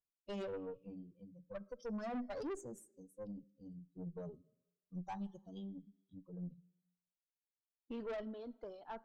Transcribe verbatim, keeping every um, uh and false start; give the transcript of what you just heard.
pero el, el deporte que mueve el país es, es el, el fútbol montaje que está en, en Colombia. Igualmente,